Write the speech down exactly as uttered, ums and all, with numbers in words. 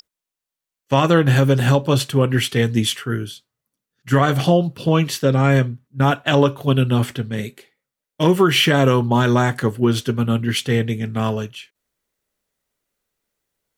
Father in heaven, help us to understand these truths. Drive home points that I am not eloquent enough to make. Overshadow my lack of wisdom and understanding and knowledge.